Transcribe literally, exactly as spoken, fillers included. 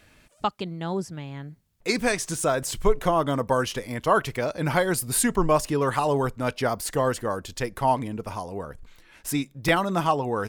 Fucking nose man. Apex decides to put Kong on a barge to Antarctica and hires the super muscular Hollow Earth nutjob Skarsgård to take Kong into the Hollow Earth. See, down in the Hollow Earth,